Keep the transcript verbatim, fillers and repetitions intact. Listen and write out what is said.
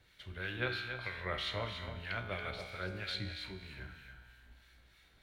S'orelles el ressò llunyà de l'estranya simfonia.